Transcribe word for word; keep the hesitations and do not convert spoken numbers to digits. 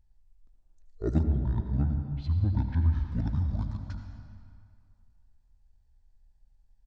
அவர்களுடைய குரல் சிம்ம கர்ஜனையைப் போலவே உரைக்கிற்று.